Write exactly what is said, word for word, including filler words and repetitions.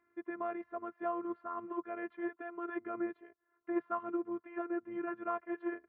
તે મારી સમસ્યાઓનો સામનો કરે છે તે મને ગમે છે. તે સહાનુભૂતિ અને ધીરજ રાખે છે.